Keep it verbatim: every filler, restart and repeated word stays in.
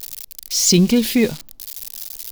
Singlefyr